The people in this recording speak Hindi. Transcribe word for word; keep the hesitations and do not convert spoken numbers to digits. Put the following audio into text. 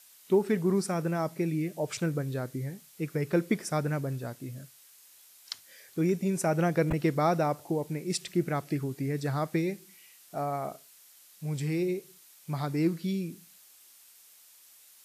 तो फिर गुरु साधना आपके लिए ऑप्शनल बन जाती है, एक वैकल्पिक साधना बन जाती है। तो ये तीन साधना करने के बाद आपको अपने इष्ट की प्राप्ति होती है, जहाँ पे आ, मुझे महादेव की